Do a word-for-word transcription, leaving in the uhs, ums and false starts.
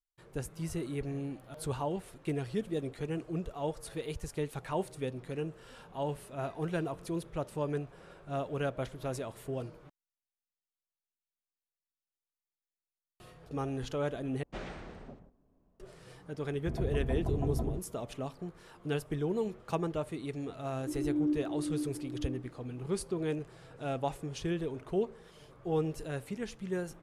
dass diese eben zuhauf generiert werden können und auch für echtes Geld verkauft werden können auf äh, Online-Auktionsplattformen äh, oder beispielsweise auch Foren. Man steuert einen Held durch eine virtuelle Welt und muss Monster abschlachten. Und als Belohnung kann man dafür eben äh, sehr, sehr gute Ausrüstungsgegenstände bekommen. Rüstungen, äh, Waffen, Schilde und Co. Und äh, viele Spieler